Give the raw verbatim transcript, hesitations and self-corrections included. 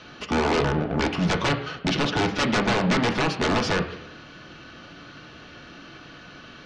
Parce qu'on on est tous d'accord, mais je pense que le fait d'avoir une bonne défense, ben moi, ça,